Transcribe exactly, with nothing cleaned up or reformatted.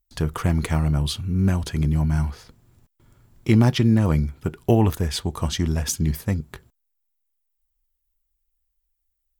to creme caramels melting in your mouth. Imagine knowing that all of this will cost you less than you think.